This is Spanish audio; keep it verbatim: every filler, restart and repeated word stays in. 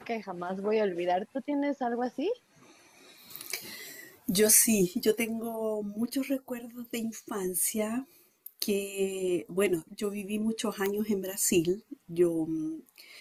que jamás voy a olvidar. ¿Tú tienes algo así? Yo sí, yo tengo muchos recuerdos de infancia que, bueno, yo viví muchos años en Brasil. Yo